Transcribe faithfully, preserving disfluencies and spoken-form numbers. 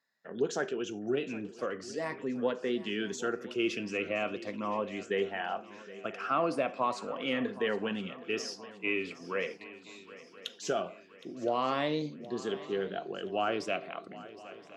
It looks like it was written for exactly what they do, the certifications they have, the technologies they have. Like, how is that possible? And they're winning it. This is rigged. So why does it appear that way? Why is that happening?